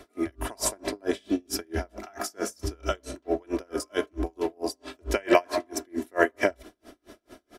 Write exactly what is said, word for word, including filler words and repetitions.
you know, cross ventilation, so you have access to openable windows, openable doors. The daylighting has been very careful.